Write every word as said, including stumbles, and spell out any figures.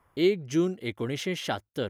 एक जून एकुणीशें शात्तर